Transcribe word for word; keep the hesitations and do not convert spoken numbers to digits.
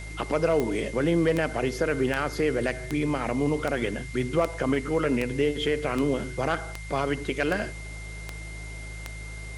අපද්‍රව්‍ය වලින් වෙන පරිසර විනාශයේ වැළැක්වීම අරමුණු කරගෙන විද්වත් කමිටුවල නිර්දේශයට අනුව වරක් පාවිච්චි කළ